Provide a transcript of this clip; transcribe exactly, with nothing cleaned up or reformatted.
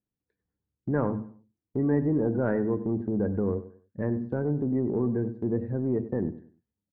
Now, imagine a guy walking through the door and starting to give orders with a heavy accent.